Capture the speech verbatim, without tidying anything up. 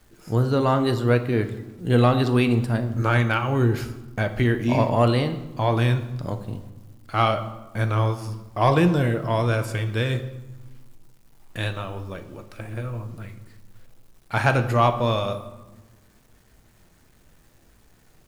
What's the longest record? Your longest waiting time? Nine hours at Pier E. All, all in? All in. Okay. Uh, and I was all in there all that same day. And I was like, what the hell? Like, I had to drop a